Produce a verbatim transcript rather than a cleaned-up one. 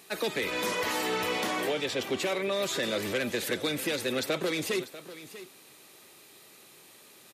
A COPE. Puedes escucharnos en las diferentes frecuencias de nuestra provincia y